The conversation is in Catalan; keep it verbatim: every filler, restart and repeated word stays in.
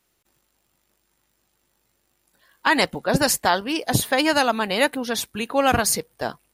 En èpoques d'estalvi es feia de la manera que us explico a la recepta.